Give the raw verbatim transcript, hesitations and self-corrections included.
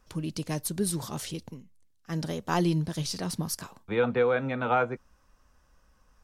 Politiker zu Besuch aufhielten. Andrei Balin berichtet aus Moskau. Während der U N-Generalsekretär